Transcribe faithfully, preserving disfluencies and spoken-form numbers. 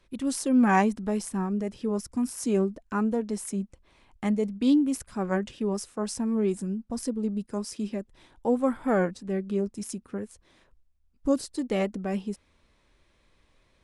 It was surmised by some that he was concealed under the seat and that being discovered he was for some reason, possibly because he had overheard their guilty secrets, put to death by his